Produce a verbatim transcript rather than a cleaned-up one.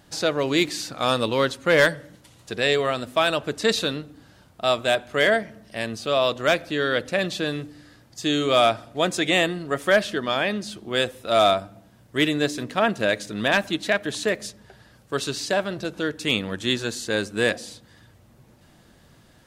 Several weeks on the Lord's Prayer. Today we're on the final petition of that prayer, and so I'll direct your attention to uh, once again refresh your minds with uh, reading this in context in Matthew chapter six, verses seven to thirteen, where Jesus says this: